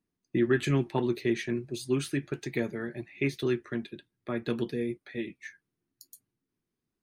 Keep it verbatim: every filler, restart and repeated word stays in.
The original publication was loosely put together and hastily printed by Doubleday, Page.